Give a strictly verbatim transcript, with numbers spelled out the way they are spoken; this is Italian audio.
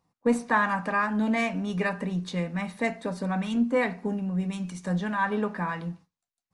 Quest'anatra non è migratrice, ma effettua solamente alcuni movimenti stagionali locali.